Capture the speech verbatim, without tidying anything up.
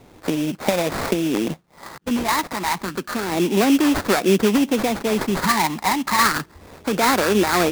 Tennessee. In the aftermath of the crime, lenders threatened to repossess Lacey's home and car. Her daughter, Mallory